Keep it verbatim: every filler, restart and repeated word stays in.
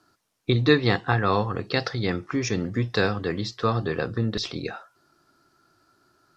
Il devient alors le quatrième plus jeune buteur de l'histoire de la Bundesliga.